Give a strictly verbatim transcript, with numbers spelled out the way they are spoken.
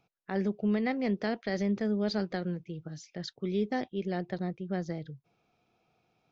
El document ambiental presenta dues alternatives: l'escollida i l'alternativa zero.